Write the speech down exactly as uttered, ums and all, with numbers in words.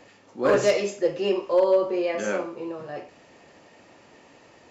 Or there is the game Obeyasom, yeah. you know, like